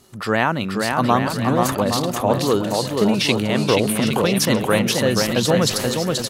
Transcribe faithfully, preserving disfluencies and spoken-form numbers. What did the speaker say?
Drownings, Drownings amongst among Northwest toddlers. Tanisha Gambrell from the Queensland branch says has almost has almost